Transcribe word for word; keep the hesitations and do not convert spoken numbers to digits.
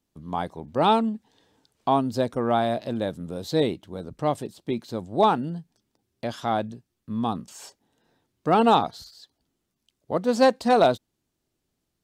of Michael Brown on Zechariah eleven verse eight, where the prophet speaks of one echad month. Brown asks, what does that tell us?